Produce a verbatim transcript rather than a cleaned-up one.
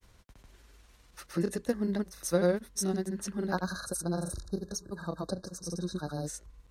Von siebzehnhundertzwölf bis neunzehnhundertachtzehn war das Petersburg Hauptstadt des Russischen Reichs.